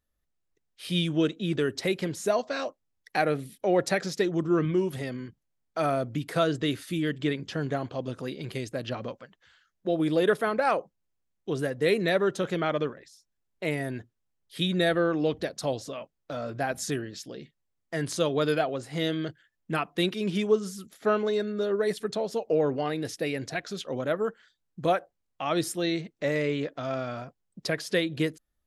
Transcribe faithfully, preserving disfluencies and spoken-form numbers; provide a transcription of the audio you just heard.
he would either take himself out out of, or Texas State would remove him uh, because they feared getting turned down publicly in case that job opened. What we later found out was that they never took him out of the race, and he never looked at Tulsa uh, that seriously. And so whether that was him not thinking he was firmly in the race for Tulsa or wanting to stay in Texas or whatever, but obviously a uh, Texas State gets